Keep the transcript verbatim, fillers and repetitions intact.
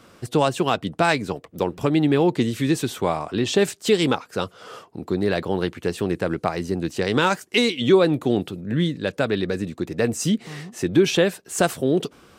Restauration rapide, par exemple, dans le premier numéro qui est diffusé ce soir, les chefs Thierry Marx, hein. On connaît la grande réputation des tables parisiennes de Thierry Marx, et Johan Comte, lui, la table elle est basée du côté d'Annecy. Mmh. Ces deux chefs s'affrontent.